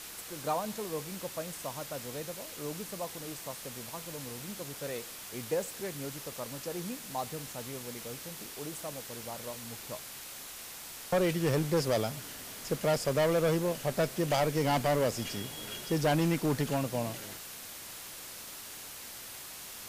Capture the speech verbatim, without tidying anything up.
ग्रामांचल रोगी सहायता जोगाइदेव रोगी सेवा को नहीं स्वास्थ्य विभाग और रोगी भितर यह डेस्क रे नियोजित कर्मचारी ही माध्यम साजिबे बोली कहते ओडिशा मो परिवार मुख्य और ये हेल्प डेस्क वाला से प्राय सदाबले रहिबो हठात के बाहर के गाँ पार आसी से जानी कौटी कौन कौन